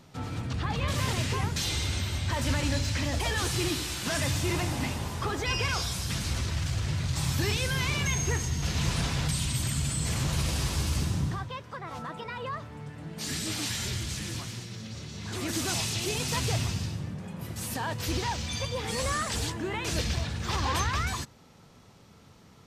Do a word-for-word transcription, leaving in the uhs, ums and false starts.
始まりの力、手の内に我がシルベットこじ開けろ。スリムエレメンツ。かけっこなら負けないよ。行くぞ金策。さあ次だ。次やるなグレイブ。はあ